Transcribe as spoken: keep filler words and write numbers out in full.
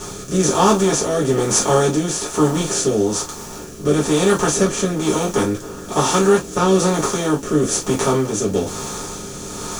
These obvious arguments are adduced for weak souls, but if the inner perception be open, a hundred thousand clear proofs become visible.